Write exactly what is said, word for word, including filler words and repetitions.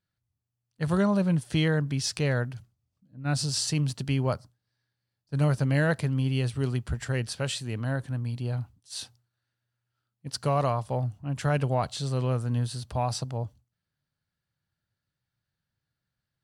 if we're going to live in fear and be scared, and this is, seems to be what the North American media has really portrayed, especially the American media, it's, it's god-awful. I tried to watch as little of the news as possible.